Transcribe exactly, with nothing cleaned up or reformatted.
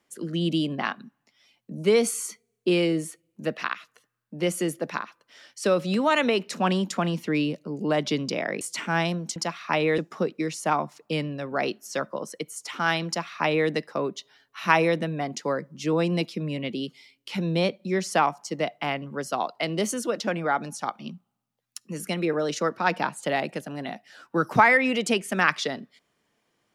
leading them. This is the path. This is the path. So if you want to make twenty twenty-three legendary, it's time to hire, to put yourself in the right circles. It's time to hire the coach, hire the mentor, join the community, commit yourself to the end result. And this is what Tony Robbins taught me. This is going to be a really short podcast today because I'm going to require you to take some action.